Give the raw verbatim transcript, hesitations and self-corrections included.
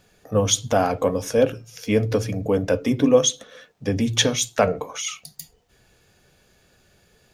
nos da a conocer ciento cincuenta títulos de dichos tangos.